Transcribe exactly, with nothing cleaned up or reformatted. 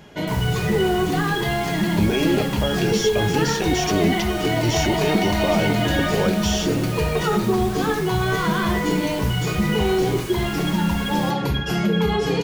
The main purpose of this instrument is to amplify the voice.